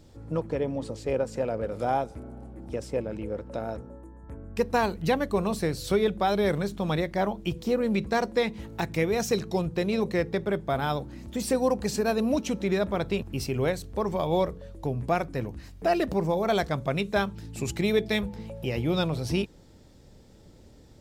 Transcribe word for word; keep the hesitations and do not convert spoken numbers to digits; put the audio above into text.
no queremos hacer hacia la verdad y hacia la libertad. ¿Qué tal? Ya me conoces, soy el padre Ernesto María Caro y quiero invitarte a que veas el contenido que te he preparado. Estoy seguro que será de mucha utilidad para ti y si lo es, por favor, compártelo. Dale por favor a la campanita, suscríbete y ayúdanos así